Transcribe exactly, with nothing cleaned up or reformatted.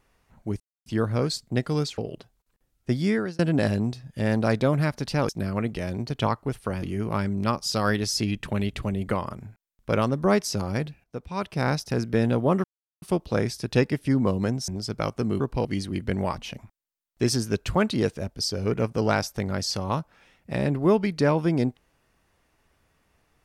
with your host, Nicholas Rold. The year is at an end, and I don't have to tell you now and again to talk with friends. You, I'm not sorry to see twenty twenty gone. But on the bright side, the podcast has been a wonderful place to take a few moments about the movies we've been watching. This is the twentieth episode of The Last Thing I Saw, and we'll be delving into